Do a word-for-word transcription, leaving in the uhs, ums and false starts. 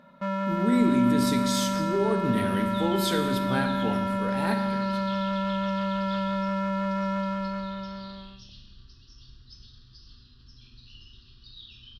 Really, this extraordinary full-service platform for actors.